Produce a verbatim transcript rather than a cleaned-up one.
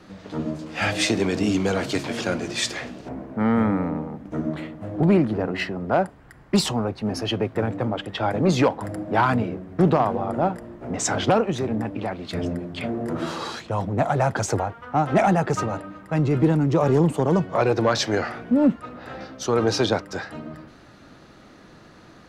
Ya bir şey demedi, iyi merak etme falan dedi işte. Hmm. Bu bilgiler ışığında bir sonraki mesajı beklemekten başka çaremiz yok. Yani bu davada mesajlar üzerinden ilerleyeceğiz demek ki. Ya ne alakası var? Ha, ne alakası var? Bence bir an önce arayalım, soralım. Aradım, açmıyor. Hı. Sonra mesaj attı.